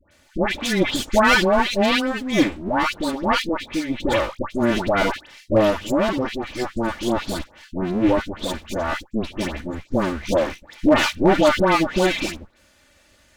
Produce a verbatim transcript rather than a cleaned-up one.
What can you subscribe, like, and review? Like and like what can you tell a friend about it? Or if friend with us your first listen, when you like to subscribe, it's going to be thumbs up. Yeah, we've got conversations.